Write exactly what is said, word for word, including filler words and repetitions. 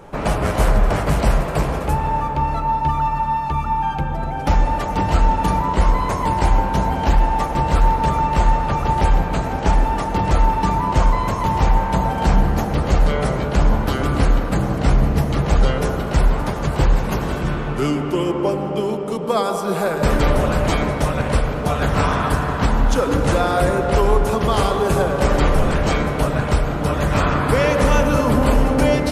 दिल तो बंदूकबाज है, चल जाए तो धमाल है।